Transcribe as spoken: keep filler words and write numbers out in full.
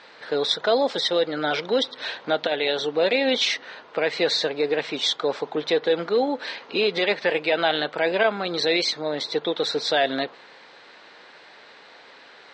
Михаил Соколов, и сегодня наш гость Наталья Зубаревич, профессор географического факультета эм гэ у и директор региональной программы Независимого института социальной